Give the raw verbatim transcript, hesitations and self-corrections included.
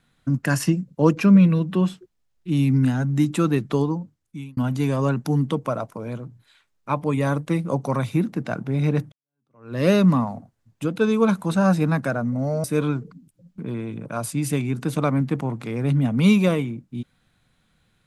casi ocho minutos y me has dicho de todo y no has llegado al punto para poder apoyarte o corregirte. Tal vez eres tu problema o yo te digo las cosas así en la cara, no ser eh, así, seguirte solamente porque eres mi amiga y, y